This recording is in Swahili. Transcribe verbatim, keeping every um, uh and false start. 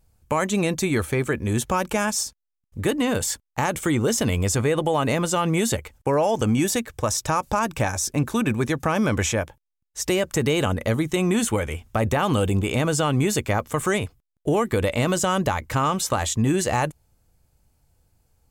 Barging into your favorite news podcasts? Good news. Ad-free listening is available on Amazon Music for all the music plus top podcasts included with your Prime membership. Stay up to date on everything newsworthy by downloading the Amazon Music app for free or go to amazon.com slash news ad.